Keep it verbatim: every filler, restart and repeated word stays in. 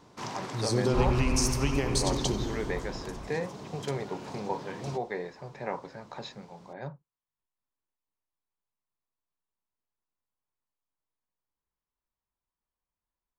점수를 매겼을 때 총점이 높은 것을 행복의 상태라고 생각하시는 건가요?